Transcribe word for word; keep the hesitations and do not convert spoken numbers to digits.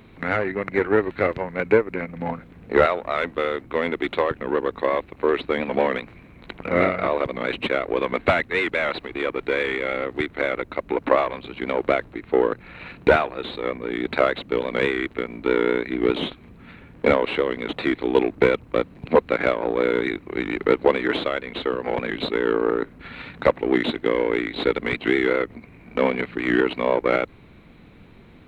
Now, how are you going to get Riverkoff on that dividend in the morning? Well, I'm uh, going to be talking to Riverkoff the first thing in the morning. Uh, I'll have a nice chat with him. In fact, Abe asked me the other day, uh, we've had a couple of problems, as you know, back before Dallas on the tax bill and Abe, and uh, he was, you know, showing his teeth a little bit, but what the hell, uh, at one of your signing ceremonies there a couple of weeks ago, he said to me, gee, I've known you for years and all that.